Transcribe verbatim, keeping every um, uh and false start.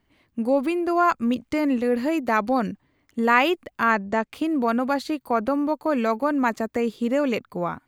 ᱜᱳᱵᱤᱱᱫᱚᱣᱟᱜ ᱢᱤᱫᱴᱟᱝ ᱞᱟᱹᱲᱦᱟᱹᱭ ᱫᱟᱵᱚᱱ ᱞᱟᱭᱤᱛ ᱟᱨ ᱫᱟᱹᱠᱷᱤᱱ ᱵᱚᱱᱚᱵᱟᱥᱤ ᱠᱚᱫᱚᱢᱵᱚ ᱠᱚ ᱞᱚᱜᱚᱱ ᱢᱟᱪᱷᱟᱛᱮᱭ ᱦᱤᱨᱟᱹᱣ ᱞᱮᱫ ᱠᱚᱣᱟ ᱾